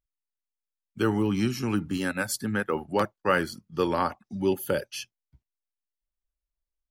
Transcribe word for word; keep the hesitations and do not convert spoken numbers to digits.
There will usually be an estimate of what price the lot will fetch.